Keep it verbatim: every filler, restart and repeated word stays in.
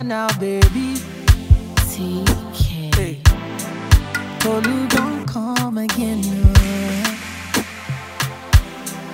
Now, baby, T K. Hey. Tolu don't come again.